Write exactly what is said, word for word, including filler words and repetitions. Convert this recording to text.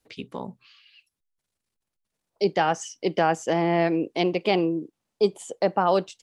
people. It does. It does. Um, and again, it's about